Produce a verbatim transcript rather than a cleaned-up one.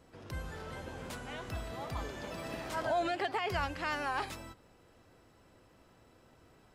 我们可太想看了。